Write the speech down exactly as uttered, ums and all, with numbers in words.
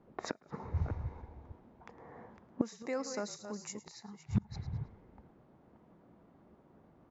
успел соскучиться.